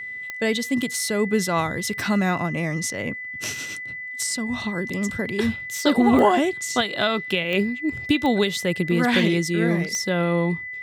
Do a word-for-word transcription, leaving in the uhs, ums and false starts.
But I just think it's so bizarre to come out on air and say, it's so hard being pretty. It's like, hard. What? Like, okay. People wish they could be as right, pretty as you. Right. So